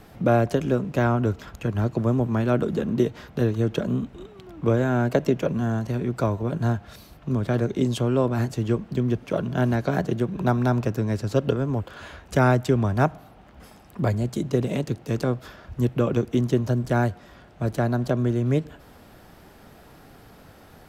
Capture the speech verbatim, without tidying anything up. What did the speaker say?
ba. Chất lượng cao được chuẩn hóa cùng với một máy đo độ dẫn điện để được hiệu chuẩn với uh, các tiêu chuẩn uh, theo yêu cầu của bạn ha. Một chai được in số lô và hạn sử dụng, dung dịch chuẩn à, là có hạn sử dụng năm năm kể từ ngày sản xuất đối với một chai chưa mở nắp. Bảng giá trị tê đê ét thực tế cho nhiệt độ được in trên thân chai và chai năm trăm mi li lít.